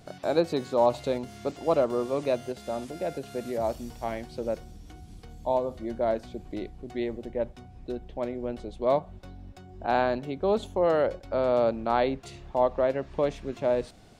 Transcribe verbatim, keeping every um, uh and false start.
and it's exhausting, but whatever, we'll get this done. We'll get this video out in time so that all of you guys should be would be able to get the twenty wins as well. And he goes for a Knight Hawk Rider push, which I